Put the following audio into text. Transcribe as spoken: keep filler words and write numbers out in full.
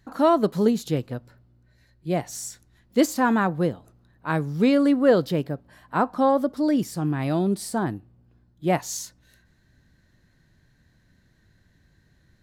I'll call the police, Jacob. Yes, this time I will. I really will, Jacob. I'll call the police on my own son. Yes.